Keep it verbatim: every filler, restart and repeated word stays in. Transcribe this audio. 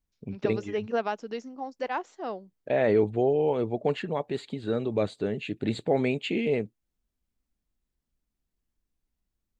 Então você tem Entendi. que levar tudo isso em consideração. É, eu vou, eu vou continuar pesquisando bastante, principalmente